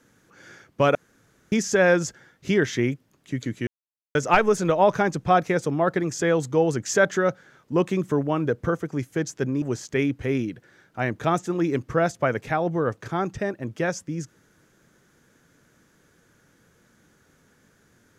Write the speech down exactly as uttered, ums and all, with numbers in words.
But he says, he or she, Q Q Q, says, I've listened to all kinds of podcasts on marketing, sales, goals, et cetera, looking for one that perfectly fits the need with Stay Paid. I am constantly impressed by the caliber of content and guests these